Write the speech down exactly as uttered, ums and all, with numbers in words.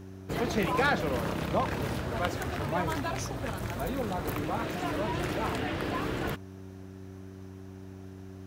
Poi c'è di caso, no? Dobbiamo andare su per andare. Ma io un lago di mare, però c'è